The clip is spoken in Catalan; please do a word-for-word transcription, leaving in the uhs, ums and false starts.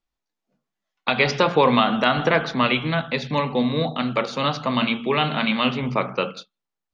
Aquesta forma d'àntrax maligne és molt comú en persones que manipulen animals infectats.